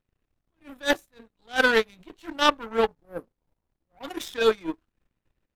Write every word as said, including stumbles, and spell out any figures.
invest in lettering and get your number real good. I want to show you